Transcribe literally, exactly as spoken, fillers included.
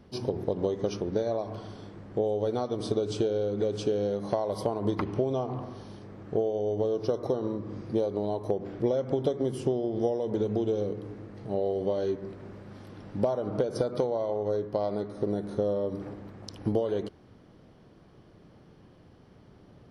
odbojkaškog dela. Ovaj, nadam se da će, da će hala stvarno biti puna. Ovaj, očekujem jednu onako lepu utakmicu, voleo bi da bude ovaj, barem pet setova, ovaj, pa nek, nek bolje